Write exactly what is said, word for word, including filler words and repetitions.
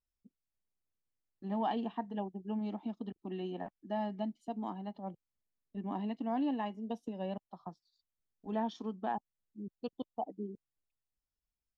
اللي هو اي حد لو دبلوم يروح ياخد الكليه، لا، ده ده انتساب مؤهلات عليا. المؤهلات العليا اللي عايزين بس يغيروا التخصص، ولها شروط بقى، مش شرط التقدير.